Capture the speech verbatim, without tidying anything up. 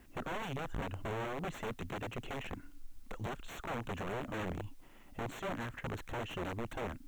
In early youthhood, Moroni received a good education, but left school to join an army, and soon after was commissioned a lieutenant.